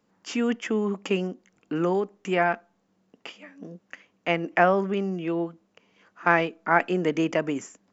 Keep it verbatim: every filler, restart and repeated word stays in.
Chew Choo Keng Low Thia Khiang and Alvin Yeo Hai are in the database